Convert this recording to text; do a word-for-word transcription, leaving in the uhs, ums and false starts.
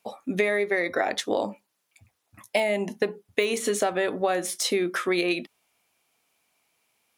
very, very gradual. And the basis of it was to create